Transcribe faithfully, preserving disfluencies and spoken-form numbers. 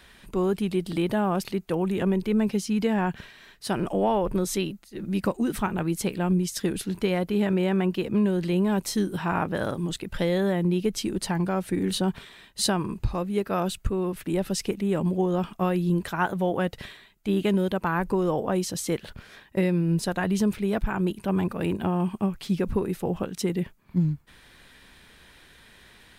Både de lidt lettere og også lidt dårligere, men det man kan sige, det har sådan overordnet set, vi går ud fra, når vi taler om mistrivsel, det er det her med, at man gennem noget længere tid har været måske præget af negative tanker og følelser, som påvirker os på flere forskellige områder, og i en grad, hvor at det ikke er noget, der bare er gået over i sig selv. Øhm, så der er ligesom flere parametre, man går ind og, og kigger på i forhold til det. Mm.